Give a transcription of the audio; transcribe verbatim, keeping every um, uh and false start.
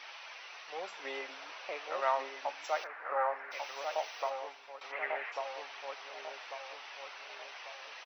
Most really hang around outside doors and never talk loud for the